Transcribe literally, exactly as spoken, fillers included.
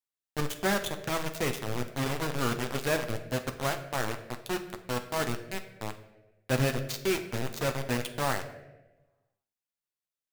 From scraps of conversation which we overheard, it was evident that the black pirates were searching for a party of fugitives that had escaped them several days prior.